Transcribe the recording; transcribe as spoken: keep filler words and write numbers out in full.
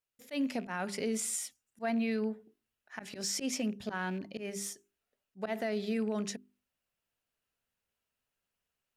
think about is when you have your seating plan is whether you want to